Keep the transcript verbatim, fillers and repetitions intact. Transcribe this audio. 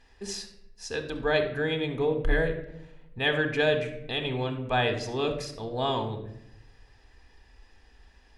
said the bright green and gold parrot. Never judge anyone by his looks alone.